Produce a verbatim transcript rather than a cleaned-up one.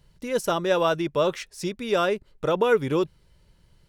ભારતીય સામ્યવાદી પક્ષ સીપીઆઈ પ્રબળ વિરોધ